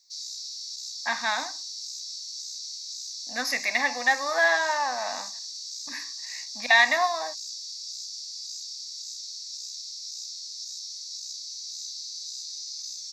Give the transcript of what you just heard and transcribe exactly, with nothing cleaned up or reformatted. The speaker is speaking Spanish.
Ajá. No, si tienes alguna duda, ya no.